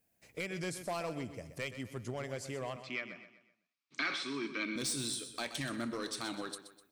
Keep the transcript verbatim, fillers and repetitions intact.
into this final weekend. Thank you for joining us here on T M A. Absolutely, Ben. This is, I can't remember a time where it's